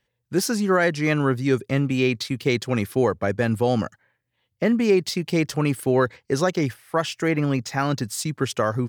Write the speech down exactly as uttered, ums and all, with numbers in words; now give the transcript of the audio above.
This is your I G N review of N B A two K twenty-four by Ben Vollmer. N B A two K twenty-four is like a frustratingly talented superstar who